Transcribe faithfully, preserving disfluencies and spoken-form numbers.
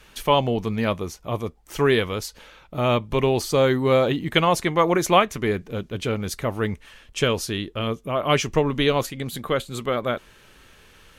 far more than the others, other three of us. Uh, but also, uh, you can ask him about what it's like to be a, a, a journalist covering Chelsea. Uh, I, I should probably be asking him some questions about that.